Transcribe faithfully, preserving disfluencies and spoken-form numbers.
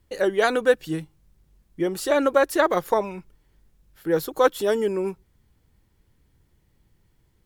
awia no bepie. Wiemhyɛn no bɛte aba fam firi asukɔtweaa nwunu